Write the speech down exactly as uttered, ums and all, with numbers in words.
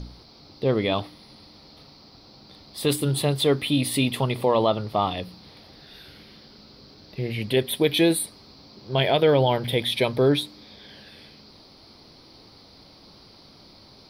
There we go. System sensor P C two four one one five. Here's your dip switches. My other alarm takes jumpers.